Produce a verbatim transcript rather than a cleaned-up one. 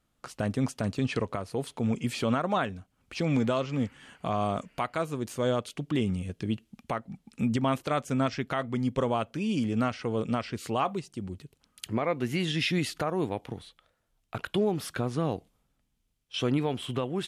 Константину Константиновичу Рокоссовскому, и все нормально. Почему мы должны а, показывать свое отступление? Это ведь по, демонстрация нашей как бы неправоты или нашего, нашей слабости будет. Марат, да здесь же еще есть второй вопрос. А кто вам сказал, что они вам с удовольствием